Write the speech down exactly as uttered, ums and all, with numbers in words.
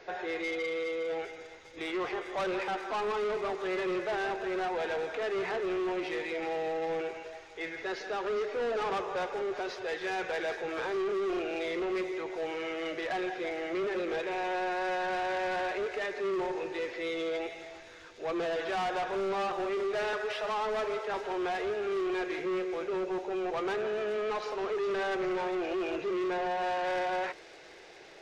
ليحق الحق ويبطل الباطل ولو كره المجرمون إذ تستغيثون ربكم فاستجاب لكم أني ممدكم بألف من الملائكة مردفين وما جعله الله إلا بشرى ولتطمئن به قلوبكم وما النصر إلا من عند الله